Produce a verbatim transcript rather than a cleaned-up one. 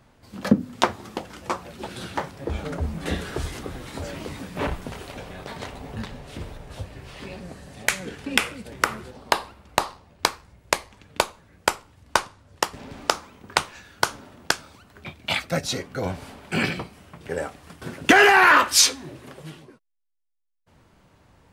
That's it, go on. Get out. Get out!